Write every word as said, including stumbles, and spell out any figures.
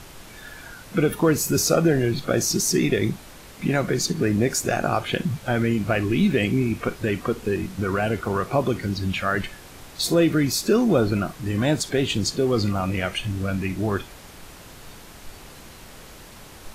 But of course, the Southerners, by seceding, you know, basically nixed that option. I mean, by leaving, he put, they put the, the radical Republicans in charge. Slavery still wasn't, the emancipation still wasn't on the option when the war